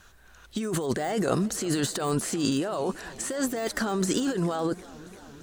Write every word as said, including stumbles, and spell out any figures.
Yuval Dagim, Caesarstone C E O, says that comes even while the